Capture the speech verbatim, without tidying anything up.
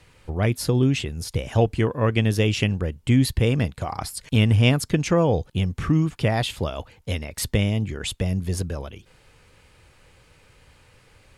right solutions to help your organization reduce payment costs, enhance control, improve cash flow, and expand your spend visibility.